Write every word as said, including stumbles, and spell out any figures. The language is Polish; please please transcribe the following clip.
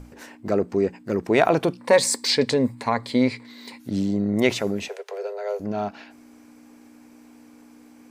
galopuje, galopuje, ale to też z przyczyn takich i nie chciałbym się wypowiadać na, na